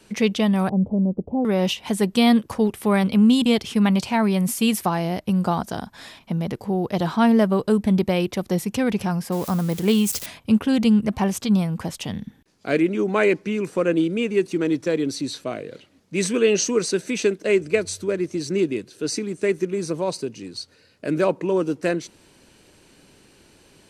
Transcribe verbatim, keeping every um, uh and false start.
Secretary General Antonio Guterres has again called for an immediate humanitarian ceasefire in Gaza. He made a call at a high-level open debate of the Security Council on the Middle East, including the Palestinian question. I renew my appeal for an immediate humanitarian ceasefire. This will ensure sufficient aid gets to where it is needed, facilitate the release of hostages, and help lower the tension.